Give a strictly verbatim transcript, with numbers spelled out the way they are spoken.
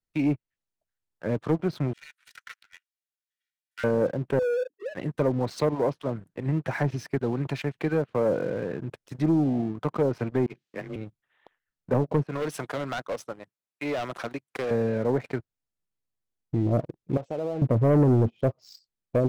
في إيه، آآ progress م آآ أنت يعني أنت لو موصّل له أصلًا إن أنت حاسس كده وإن أنت شايف كده، فأنت بتدّي له طاقة سلبية، يعني ده هو كويس إن هو لسه مكمّل معاك أصلًا يعني، إيه يا عم تخلّيك روِح كده. ما مسألة بقى أنت فاهم إن الشخص فاهم